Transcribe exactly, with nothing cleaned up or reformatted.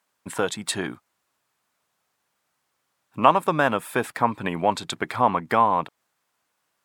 thirty-two. None of the men of Fifth Company wanted to become a guard.